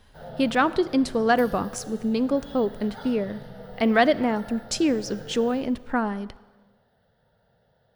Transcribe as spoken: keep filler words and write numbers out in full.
He had dropped it into a letterbox with mingled hope and fear, and read it now through tears of joy and pride.